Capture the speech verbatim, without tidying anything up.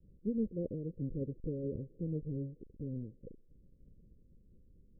Witness let Anderson tell the story of some of his experiences.